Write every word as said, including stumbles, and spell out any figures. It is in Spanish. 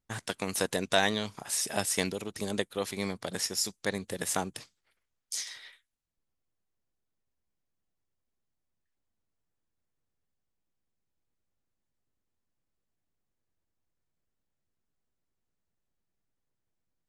hasta con setenta años haci- haciendo rutinas de CrossFit y me pareció súper interesante.